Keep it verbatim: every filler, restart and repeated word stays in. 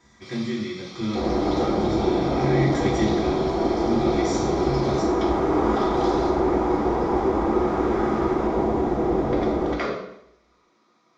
根据你的歌，来推荐个风格类似的歌词。